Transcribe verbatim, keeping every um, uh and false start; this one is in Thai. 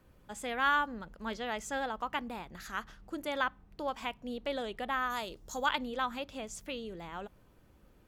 เซรั่มมอยเจอไรเซอร์แล้วก็กันแดดนะคะคุณจะรับตัวแพ็คนี้ไปเลยก็ได้เพราะว่าอันนี้เราให้เทสฟรีอยู่แล้ว